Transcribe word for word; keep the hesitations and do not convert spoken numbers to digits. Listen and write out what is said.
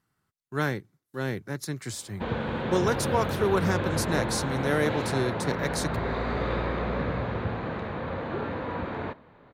Right, right, that's interesting. Well, let's walk through what happens next. I mean, they're able to to execute